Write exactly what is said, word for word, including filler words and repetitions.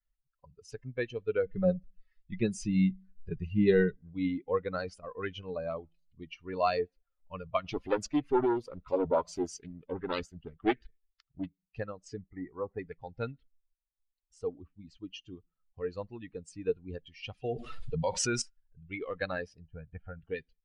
On the second page of the document, you can see that here we organized our original layout, which relied on a bunch of landscape photos and color boxes and organized into a grid. We cannot simply rotate the content. So if we switch to horizontal, you can see that we had to shuffle the boxes and reorganize into a different grid.